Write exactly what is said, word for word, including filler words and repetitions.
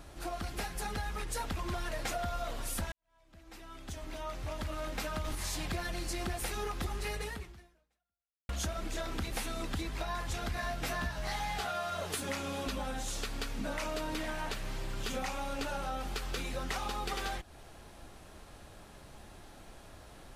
시간이 지날수록 통제는 점점 깊숙이 빠져간다. Too much 너야 your love 이건 over.